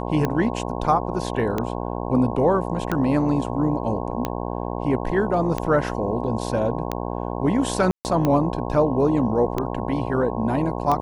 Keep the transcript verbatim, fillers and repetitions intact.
He had reached the top of the stairs when the door of Mister Manley's room opened. He appeared on the threshold and said, "Will you send someone to tell William Roper to be here at nine o'clock